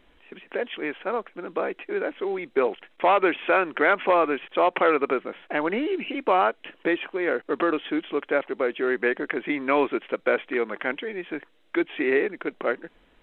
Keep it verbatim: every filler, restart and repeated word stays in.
Eventually his son will come in and buy too. That's what we built. Father, son, grandfathers, it's all part of the business. And when he, he bought, basically, our Roberto Suits, looked after by Jerry Baker, because he knows it's the best deal in the country, and he's a good C A and a good partner.